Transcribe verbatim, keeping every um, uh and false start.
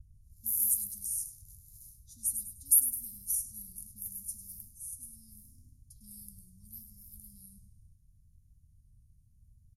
He said just, she said, just in case, um, if I want to go outside or tan or whatever, I don't know.